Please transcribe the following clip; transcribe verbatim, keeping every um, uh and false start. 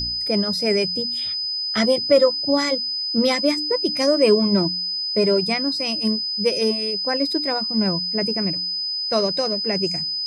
que no sé de ti. A ver, pero ¿cuál? Me habías platicado de uno, pero ya no sé en, de, eh, ¿cuál es tu trabajo nuevo? Platícamelo. Todo, todo, plática.